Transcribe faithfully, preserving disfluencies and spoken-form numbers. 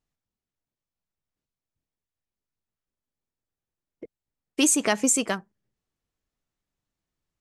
Física, física.